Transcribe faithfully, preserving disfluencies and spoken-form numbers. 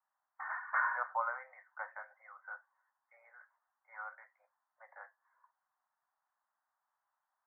The following discussion uses field theoretic methods.